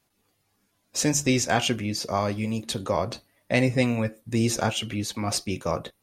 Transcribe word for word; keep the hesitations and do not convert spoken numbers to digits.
Since these attributes are unique to God, anything with these attributes must be God.